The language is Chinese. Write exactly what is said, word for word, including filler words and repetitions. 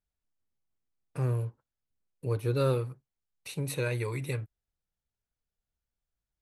嗯，我觉得听起来有一点。